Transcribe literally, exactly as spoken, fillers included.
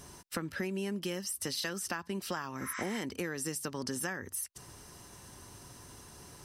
From premium gifts to show-stopping flowers and irresistible desserts,